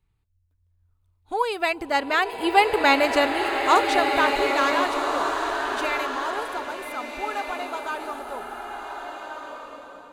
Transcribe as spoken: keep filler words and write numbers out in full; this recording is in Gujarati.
હું ઇવેન્ટ દરમિયાન ઇવેન્ટ મેનેજરની અક્ષમતાથી નારાજ હતો, જેણે મારો સમય સંપૂર્ણપણે બગાડ્યો હતો.